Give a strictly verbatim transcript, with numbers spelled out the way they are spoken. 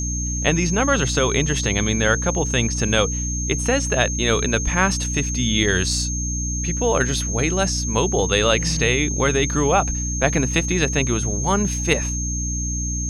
And these numbers are so interesting. I mean, there are a couple things to note. It says that, you know, in the past fifty years, people are just way less mobile. They like stay where they grew up. Back in the fifties, I think it was one-fifth.